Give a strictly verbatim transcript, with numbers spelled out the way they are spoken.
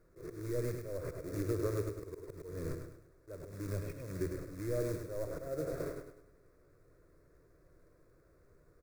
estudiar y trabajar. Y esos son los componentes. La combinación de estudiar y trabajar